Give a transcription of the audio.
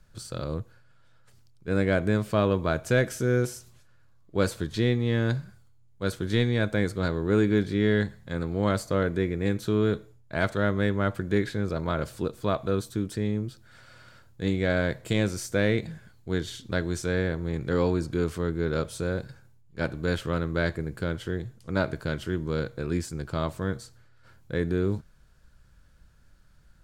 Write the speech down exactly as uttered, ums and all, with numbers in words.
episode. Then I got them followed by Texas, West Virginia. West Virginia, I think it's going to have a really good year. And the more I started digging into it, after I made my predictions, I might have flip-flopped those two teams. Then you got Kansas State, which, like we say, I mean, they're always good for a good upset. Got the best running back in the country. Well, not the country, but at least in the conference, they do.